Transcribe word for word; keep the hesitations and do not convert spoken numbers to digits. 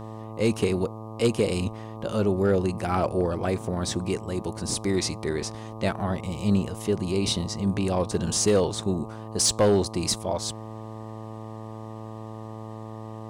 aka aka the otherworldly god or life forms who get labeled conspiracy theorists that aren't in any affiliations and be all to themselves, who expose these false